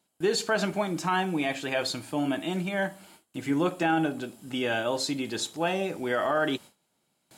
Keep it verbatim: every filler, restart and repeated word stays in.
This present point in time, we actually have some filament in here. If you look down at the uh, L C D display, we are already